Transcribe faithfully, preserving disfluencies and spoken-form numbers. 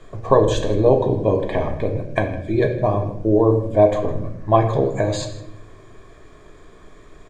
approached a local boat captain and Vietnam War veteran Michael S.